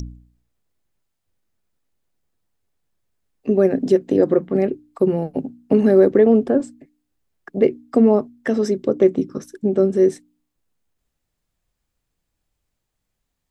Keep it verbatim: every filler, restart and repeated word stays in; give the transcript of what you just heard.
Bueno, yo te iba a proponer como un juego de preguntas de como casos hipotéticos. Entonces,